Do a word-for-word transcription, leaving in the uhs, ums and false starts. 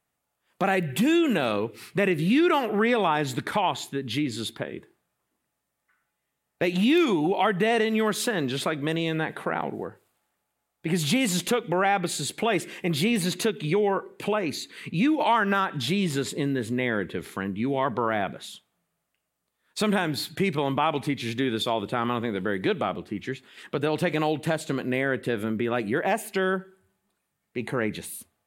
But I do know that if you don't realize the cost that Jesus paid, that you are dead in your sin, just like many in that crowd were. Because Jesus took Barabbas' place and Jesus took your place. You are not Jesus in this narrative, friend. You are Barabbas. Sometimes people and Bible teachers do this all the time. I don't think they're very good Bible teachers, but they'll take an Old Testament narrative and be like, you're Esther, be courageous.